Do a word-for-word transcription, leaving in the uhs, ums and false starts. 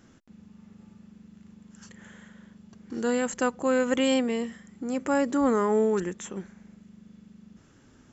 да я в такое время не пойду на улицу